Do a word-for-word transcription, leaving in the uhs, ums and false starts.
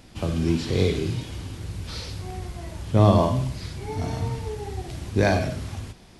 from this age. So, uh, that